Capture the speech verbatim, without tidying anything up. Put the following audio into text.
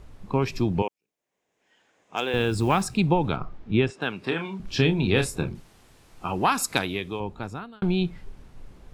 Kościół Boży. Ale z łaski Boga jestem tym, czym jestem, a łaska Jego okazana mi